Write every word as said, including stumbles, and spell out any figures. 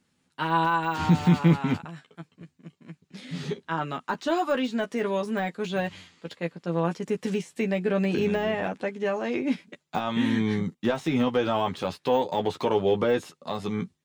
Á, áno. A čo hovoríš na tie rôzne, akože, počkaj, ako to voláte, tie twisty, negrony iné a tak ďalej? Um, ja si ich neobjednávam často, alebo skoro vôbec.